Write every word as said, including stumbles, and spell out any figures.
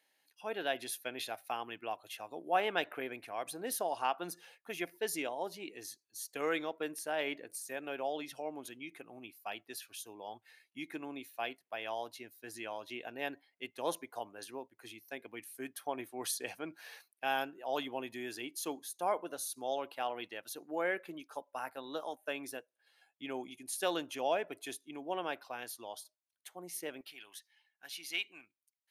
How did I just finish that family block of chocolate? Why am I craving carbs? And this all happens because your physiology is stirring up inside. It's sending out all these hormones, and you can only fight this for so long. You can only fight biology and physiology, and then it does become miserable because you think about food twenty-four seven, and all you want to do is eat. So start with a smaller calorie deficit. Where can you cut back on little things that, you know, you can still enjoy, but just, you know, one of my clients lost twenty-seven kilos, and she's eating